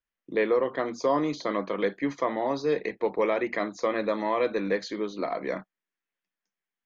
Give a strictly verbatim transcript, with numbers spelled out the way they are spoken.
Le loro canzoni sono tra le più famose e popolari canzone d'amore dell'ex Jugoslavia.